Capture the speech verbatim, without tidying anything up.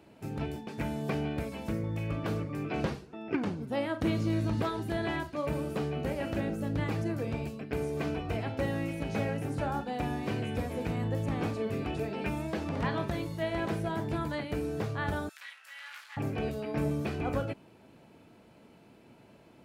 They have peaches and plums and apples. They have grapes and nectarines. They have berries and cherries and strawberries dancing in the tangerine trees. I don't think they ever saw it coming. I don't think they ever knew. But